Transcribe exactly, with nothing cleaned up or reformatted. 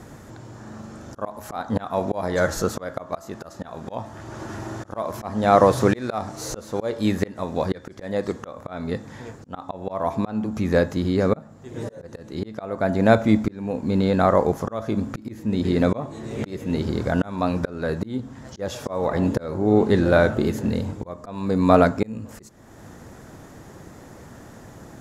Ra'fahnya Allah ya sesuai kapasitasnya Allah. Ra'fahnya Rasulillah sesuai izin Allah. Ya bedanya itu dok, paham ya? Nah Allah Rahman itu bidzatihi apa? Bidzatihi. Kalau Kanjeng Nabi bil mu'minina ra'ufur rahim biiznihi apa? Biiznihi. Karena man dzalladzi yashfa'u 'indahu illa biiznihi. Wa kam mim malakin